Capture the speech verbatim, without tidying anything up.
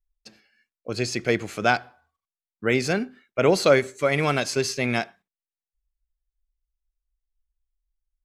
autistic people for that reason, but also for anyone that's listening that